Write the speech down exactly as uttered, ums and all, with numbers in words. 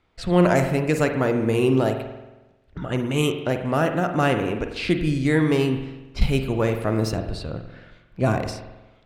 This one I think is like my main, like my main, like my, not my main, but should be your main takeaway from this episode. Guys,